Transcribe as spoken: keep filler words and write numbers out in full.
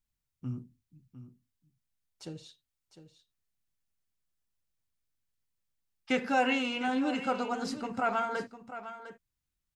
Mm, mm. Cioè, cioè, che carina, io mi ricordo quando si compravano le, compravano le